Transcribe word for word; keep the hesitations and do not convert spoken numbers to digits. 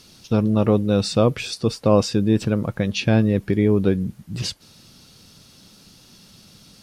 Международное сообщество стало свидетелем окончания периода деспотизма.